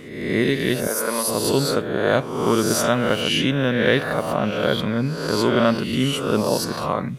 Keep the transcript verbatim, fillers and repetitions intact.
Demonstrationswettbewerb wurde bislang bei verschiedenen Weltcup-Veranstaltungen, der sogenannte Teamsprint, ausgetragen.